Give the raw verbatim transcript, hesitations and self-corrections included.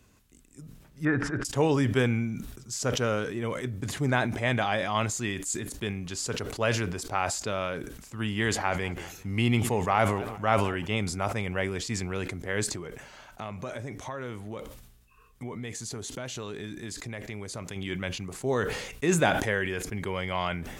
It's it's totally been such a, you know, between that and Panda, I honestly, it's it's been just such a pleasure this past uh, three years having meaningful rival, rivalry games. Nothing in regular season really compares to it. Um, but I think part of what what makes it so special is, is connecting with something you had mentioned before, is that parity that's been going on